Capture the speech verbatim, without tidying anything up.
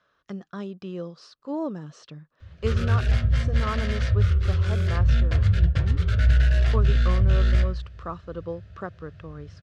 An ideal schoolmaster is not synonymous with the headmaster of Eton or the owner of the most profitable preparatory school.